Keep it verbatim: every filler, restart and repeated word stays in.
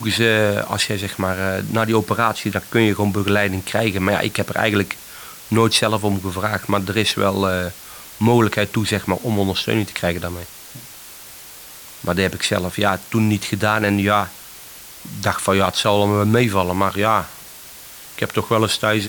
Dus uh, als jij zeg maar uh, na die operatie, dan kun je gewoon begeleiding krijgen. Maar ja, ik heb er eigenlijk nooit zelf om gevraagd. Maar er is wel uh, mogelijkheid toe zeg maar, om ondersteuning te krijgen daarmee. Maar dat heb ik zelf ja, toen niet gedaan. En ja, dacht van ja, het zal allemaal meevallen. Maar ja, ik heb toch wel eens thuis